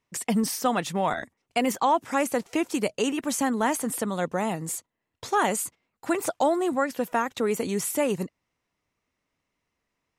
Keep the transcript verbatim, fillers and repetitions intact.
and so much more. And is all priced at fifty to eighty percent less than similar brands. Plus, Quince only works with factories that use safe and